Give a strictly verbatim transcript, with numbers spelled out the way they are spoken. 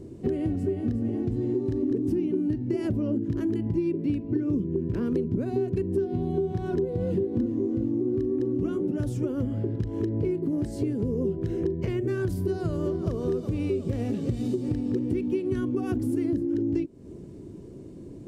Between the devil and the deep, deep blue, I'm in purgatory. Wrong plus wrong equals you. End of story, yeah. We're ticking our boxes.